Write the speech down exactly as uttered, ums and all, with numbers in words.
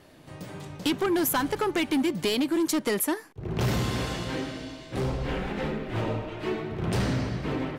ఇప్పుడు నువ్వు సంతకం పెట్టింది దేని గురించో తెలుసా?